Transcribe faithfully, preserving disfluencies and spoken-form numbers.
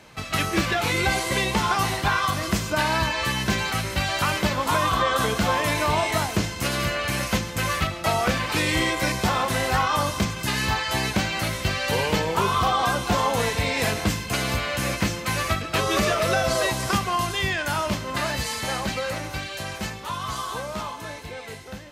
If you just let me come down inside, I'm gonna make everything alright. Oh, it's easy coming out. Oh, it's hard going in. If you just let me come on in out of the rain now, baby. Oh, I'll make everything.